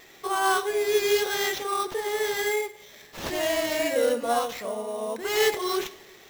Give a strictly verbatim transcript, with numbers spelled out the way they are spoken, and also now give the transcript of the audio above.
Rire et chanter, c'est le marchand Pétrouche.